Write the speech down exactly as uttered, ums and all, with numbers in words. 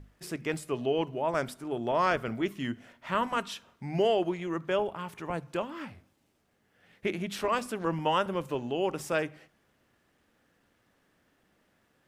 against the Lord while I'm still alive and with you, how much more will you rebel after I die? He, he tries to remind them of the law, to say,